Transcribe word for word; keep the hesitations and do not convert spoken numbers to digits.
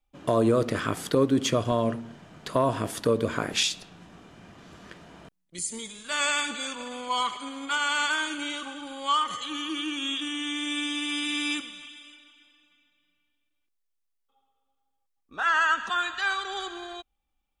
آیات هفتاد و چهار تا هفتاد و هشت. بسم الله الرحمن الرحیم. ما قدر